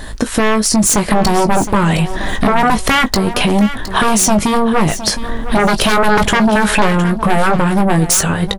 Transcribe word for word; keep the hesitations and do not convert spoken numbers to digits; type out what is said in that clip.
The first and second day went by, and when the third day came, Hyacinthia wept, and became a little new flower growing by the roadside.